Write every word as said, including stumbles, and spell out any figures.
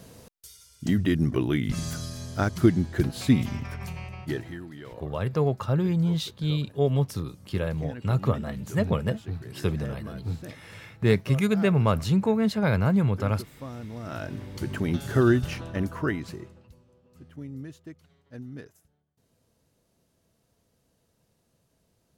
You didn't believe. I couldn't conceive. Yet here we are. 割とこう軽い認識を持つ嫌いもなくはないんですね、これね、人々の間に。で、結局でもまあ人口減社会が何をもたらす。Between courage and crazy. Between mystic and myth.